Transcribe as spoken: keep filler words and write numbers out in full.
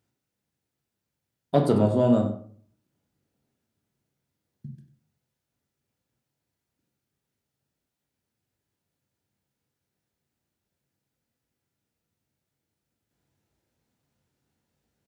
哦，怎么说呢？